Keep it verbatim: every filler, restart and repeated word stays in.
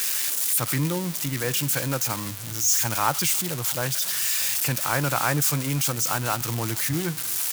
Verbindungen, die die Welt schon verändert haben. Das ist kein Ratespiel, aber vielleicht kennt ein oder eine von Ihnen schon das eine oder andere Molekül,